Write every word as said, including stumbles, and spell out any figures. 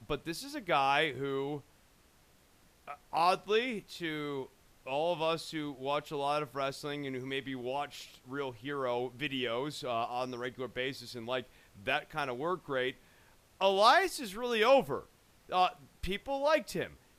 but this is a guy who, uh, oddly, to all of us who watch a lot of wrestling and who maybe watched Real Hero videos uh, on the regular basis and like that kind of work rate, Elias is really over. Uh, people liked him.